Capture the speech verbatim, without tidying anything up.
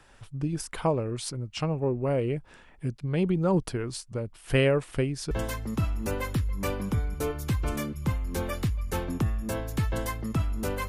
of these colors in a general way, it may be noticed that fair faces